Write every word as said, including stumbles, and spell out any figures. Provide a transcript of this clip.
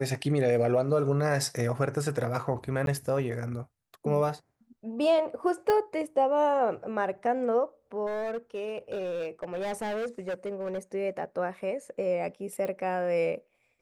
Pues aquí, mira, evaluando algunas eh, ofertas de trabajo que me han estado llegando. ¿Tú cómo vas? Bien, justo te estaba marcando porque, eh, como ya sabes, pues yo tengo un estudio de tatuajes eh, aquí cerca